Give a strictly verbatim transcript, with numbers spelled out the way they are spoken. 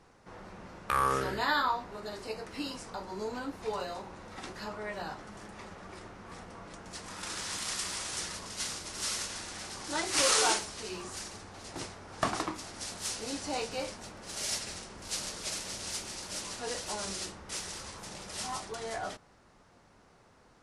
So now we're going to take a piece of aluminum foil and cover it up. Nice little size piece. Then you take it, put it on the top layer of